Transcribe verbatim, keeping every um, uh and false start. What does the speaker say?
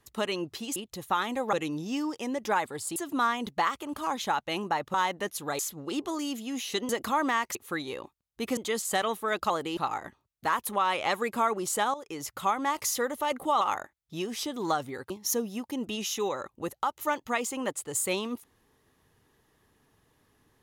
Putting peace to find a putting you in the driver's seat of mind back in car shopping by Pride that's right. We believe you shouldn't at CarMax for you because just settle for a quality car. That's why every car we sell is CarMax certified qual. You should love your car so you can be sure with upfront pricing that's the same.